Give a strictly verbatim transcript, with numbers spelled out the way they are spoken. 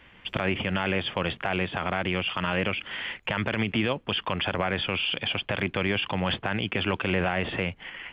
tradicionales, forestales, agrarios, ganaderos, que han permitido pues conservar esos, esos territorios como están y que es lo que le da ese,